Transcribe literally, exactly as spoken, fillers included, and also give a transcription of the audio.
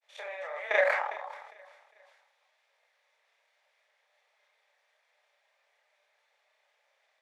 是那种月卡吗？